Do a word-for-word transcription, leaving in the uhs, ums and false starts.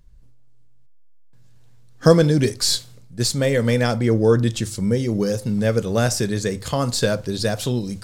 Hermeneutics. This may or may not be a word that you're familiar with. Nevertheless, it is a concept that is absolutely